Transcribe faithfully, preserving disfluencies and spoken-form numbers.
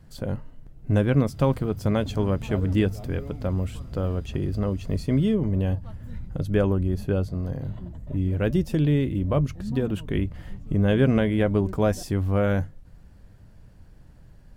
Наверное, сталкиваться начал вообще в детстве, потому что вообще из научной семьи у меня с биологией связаны и родители, и бабушка с дедушкой. И, наверное, я был в классе в